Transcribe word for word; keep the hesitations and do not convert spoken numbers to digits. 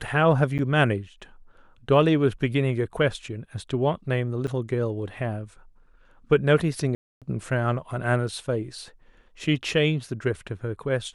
how have you managed?" Dolly was beginning a question as to what name the little girl would have, but noticing a sudden frown on Anna's face, she changed the drift of her question.